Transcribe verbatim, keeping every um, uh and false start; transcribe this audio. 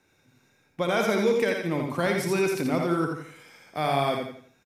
But as I look at, you know, Craigslist and other uh,